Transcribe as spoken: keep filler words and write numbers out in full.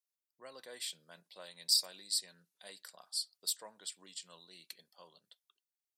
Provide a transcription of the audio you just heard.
Relegation meant playing in Silesian A-class, the strongest regional league in Poland.